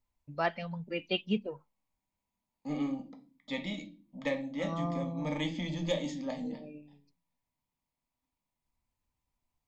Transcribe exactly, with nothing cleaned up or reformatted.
Debat yang mengkritik gitu. Mm-mm. Jadi dan dia juga Oh, mereview juga istilahnya. oke.